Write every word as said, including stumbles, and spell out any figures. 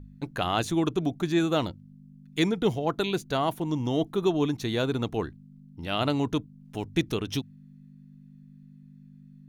കാശ് കൊടുത്ത് ബുക്ക് ചെയ്തതാണ്, എന്നിട്ടും ഹോട്ടലിലെ സ്റ്റാഫ് ഒന്ന് നോക്കുക പോലും ചെയ്യാതിരുന്നപ്പോൾ ഞാനങ്ങോട്ട് പൊട്ടിത്തെറിച്ചു.